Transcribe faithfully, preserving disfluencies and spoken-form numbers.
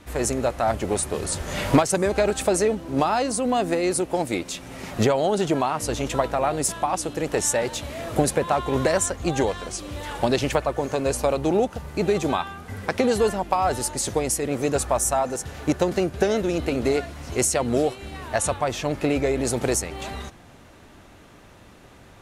Cafezinho da tarde gostoso. Mas também eu quero te fazer mais uma vez o convite. Dia onze de março a gente vai estar lá no Espaço trinta e sete com um espetáculo dessa e de outras, onde a gente vai estar contando a história do Luca e do Edmar. Aqueles dois rapazes que se conheceram em vidas passadas e estão tentando entender esse amor, essa paixão que liga eles no presente.